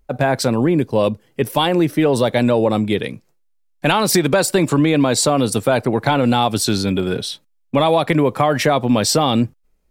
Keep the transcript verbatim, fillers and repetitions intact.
packs on Arena Club, it finally feels like I know what I'm getting. And honestly, the best thing for me and my son is the fact that we're kind of novices into this. When I walk into a card shop with my son,